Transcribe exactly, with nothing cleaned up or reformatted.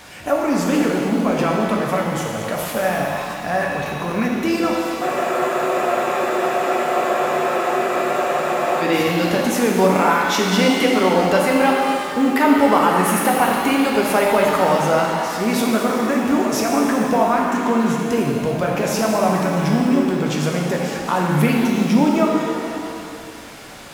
È un risveglio che comunque ha già avuto a che fare con il suono del caffè, eh, qualche cornettino. Vedendo tantissime borracce, gente pronta, sembra un campo base, si sta partendo per fare qualcosa. Sì, sono d'accordo con te. In più siamo anche un po' avanti con il tempo, perché siamo alla metà di giugno, più precisamente al venti di giugno.